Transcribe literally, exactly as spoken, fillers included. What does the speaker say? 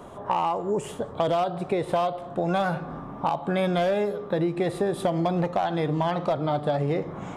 उस राज्य के साथ पुनः अपने नए तरीके से संबंध का निर्माण करना चाहिए।